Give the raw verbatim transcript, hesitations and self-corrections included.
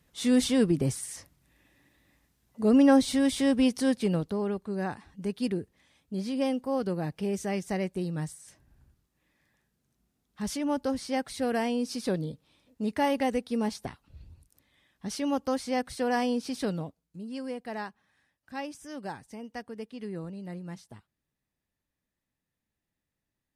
収集日です。ゴミの収集日通知の登録ができる二次元コードが掲載されています。橋本市役所 ライン 支所ににかいができました。橋本市役所 ライン 支所の右上から回数が選択できるようになりました。